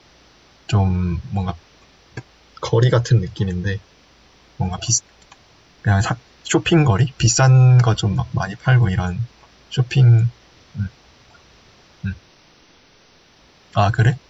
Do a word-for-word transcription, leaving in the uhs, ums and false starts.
좀 뭔가 거리 같은 느낌인데 뭔가 비슷 그냥 사, 쇼핑 거리? 비싼 거 좀 막 많이 팔고 이런 쇼핑 음, 음. 아 그래?